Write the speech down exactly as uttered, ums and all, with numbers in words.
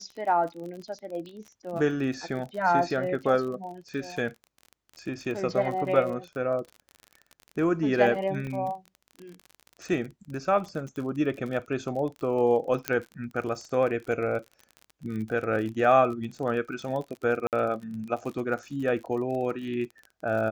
Nosferatu, non so se l'hai visto, a te Bellissimo. Sì, sì, piace, anche piace quello. Sì, molto sì. Sì, sì, è quel stato molto bello genere, Nosferatu. Devo quel dire, genere un mh, po'... mm, sì, The Substance devo dire che mi ha preso molto, oltre mh, per la storia e per, mh, per i dialoghi, insomma, mi ha preso molto per ehm, la fotografia, i colori, eh,